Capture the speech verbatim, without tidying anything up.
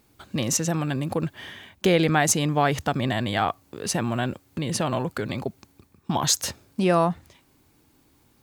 niin se semmoinen niin kuin geelimäisiin vaihtaminen ja semmoinen, niin se on ollut kyllä niin kuin must. Joo.